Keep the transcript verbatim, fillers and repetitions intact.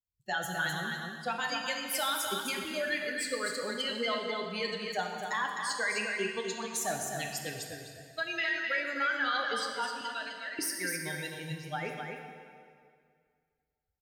Thousand Island. So how do you get the sauce? It can't be ordered in store. It's only available via the McDonald's app starting April twenty-seventh, next Thursday. Funny man Ray Romano is talking about a very scary moment in his life.